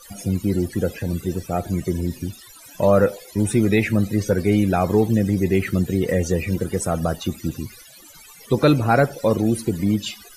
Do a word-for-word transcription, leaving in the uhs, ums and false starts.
सिंह की रूसी रक्षा मंत्री के साथ मीटिंग हुई थी और रूसी विदेश मंत्री सर्गेई लावरोव ने भी विदेश मंत्री एस जयशंकर के साथ बातचीत की थी। तो कल भारत और रूस के बीच